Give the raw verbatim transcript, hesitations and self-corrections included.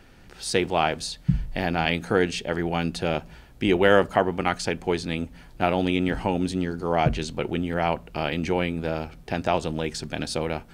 save lives. And I encourage everyone to be aware of carbon monoxide poisoning, not only in your homes, in your garages, but when you're out uh, enjoying the ten thousand lakes of Minnesota.